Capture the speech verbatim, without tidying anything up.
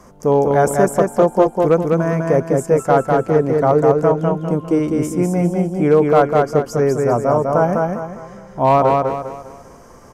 तो ऐसे पत्तों को तुरंत मैं कैंची से काट के निकाल देता हूँ, क्योंकि इसी में ही कीड़ों का आकार सबसे ज़्यादा होता है। और